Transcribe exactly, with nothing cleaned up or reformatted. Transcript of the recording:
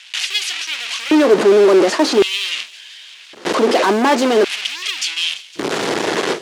스트레스 풀고 그러려고 보는 건데 사실 그렇게 안 맞으면